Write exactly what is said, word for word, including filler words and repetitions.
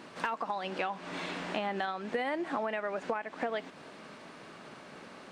alcohol ink, y'all. And um, then I went over with white acrylic